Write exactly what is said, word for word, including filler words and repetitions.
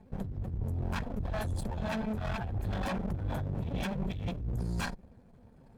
That's when I come.